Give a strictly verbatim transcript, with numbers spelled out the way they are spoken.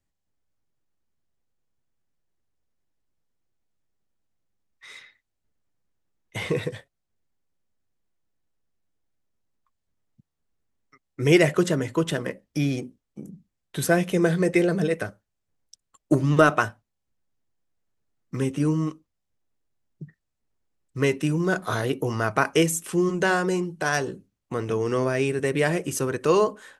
Mira, escúchame, escúchame. ¿Y tú sabes qué más metí en la maleta? Un mapa. Metí un, metí un mapa. Ay, un mapa es fundamental cuando uno va a ir de viaje y sobre todo